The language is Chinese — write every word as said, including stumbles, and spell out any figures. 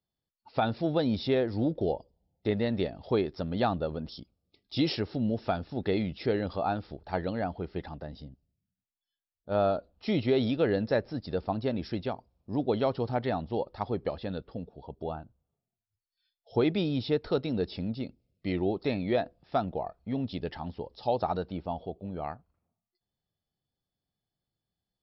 反复问一些如果点点点会怎么样的问题，即使父母反复给予确认和安抚，他仍然会非常担心。呃，拒绝一个人在自己的房间里睡觉，如果要求他这样做，他会表现得痛苦和不安。回避一些特定的情境，比如电影院、饭馆、拥挤的场所、嘈杂的地方或公园。